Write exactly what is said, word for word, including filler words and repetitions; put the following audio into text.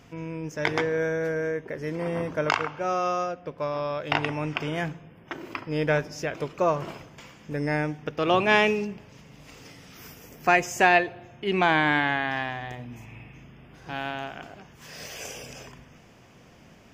Hmm, saya kat sini kalau pegar tukar engine mounting lah. Ni dah siap tukar dengan pertolongan Faisal Iman. Ha.